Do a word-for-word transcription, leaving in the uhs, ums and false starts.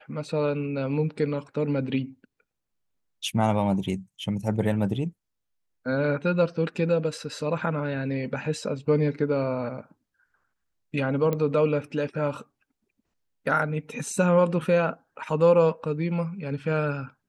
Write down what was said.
مثلا ممكن اختار مدريد. اشمعنى بقى مدريد؟ عشان بتحب ريال مدريد؟ أه تقدر تقول كده، بس الصراحة أنا يعني بحس أسبانيا كده، يعني برضو دولة تلاقي فيها، يعني تحسها برضو فيها حضارة قديمة، يعني فيها